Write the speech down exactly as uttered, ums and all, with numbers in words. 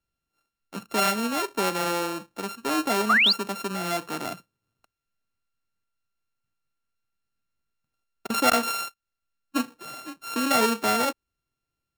este anime, pero por supuesto hay unas cositas que me voy a acordar. O sea, sí la vi toda,